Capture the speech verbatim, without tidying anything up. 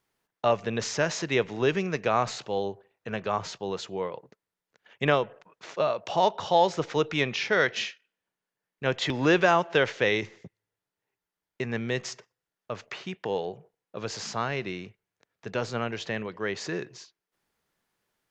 of the necessity of living the gospel in a gospelless world. You know, uh, Paul calls the Philippian church, you know, to live out their faith in the midst of people, of a society that doesn't understand what grace is.